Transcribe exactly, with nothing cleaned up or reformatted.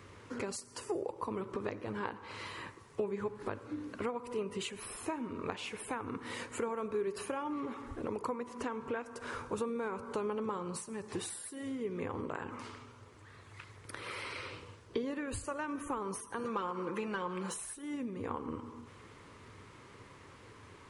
Lukas två kommer upp på väggen här. Och vi hoppar rakt in till tjugofem, vers tjugofem. För då har de burit fram, de har kommit till templet. Och så möter man en man som heter Symeon där. I Jerusalem fanns en man vid namn Symeon.